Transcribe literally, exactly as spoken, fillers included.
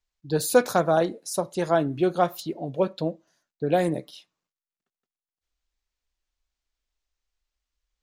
De ce travail sortira une biographie en breton de Laënnec.